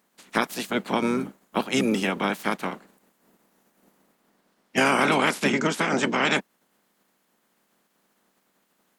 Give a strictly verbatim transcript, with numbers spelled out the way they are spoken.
Herzlich willkommen auch Ihnen hier bei Fairtalk. Ja, hallo, herzliche Grüße an Sie beide.